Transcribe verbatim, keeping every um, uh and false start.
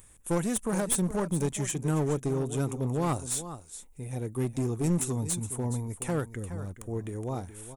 For it is perhaps important that you should know what the old gentleman was. He had a great deal of influence in forming the character of my poor dear wife.